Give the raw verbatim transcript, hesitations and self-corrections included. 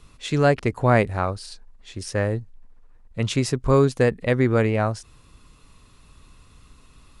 She liked a quiet house, she said, and she supposed that everybody else